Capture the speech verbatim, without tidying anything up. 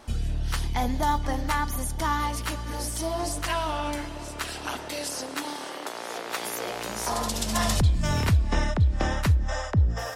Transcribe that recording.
And open up the skies, keep us to the stars. I kiss the night, seconds on the night.